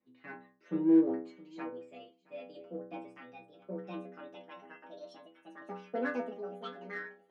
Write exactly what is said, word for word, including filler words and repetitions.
have promote, shall we say, the, the importance of standards, the importance of content when applications, et cetera. So we're not opening up the mark.